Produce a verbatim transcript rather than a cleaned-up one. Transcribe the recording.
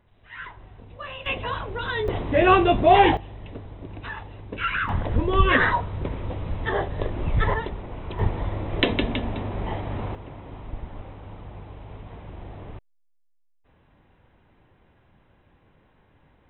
Wait, I can't run! Get on the bike! Come on!